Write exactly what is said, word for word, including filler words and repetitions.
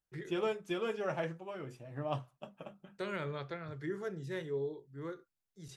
结论结论就是还是不够有钱是吧？当然了，当然了，比如说你现在有，比如说一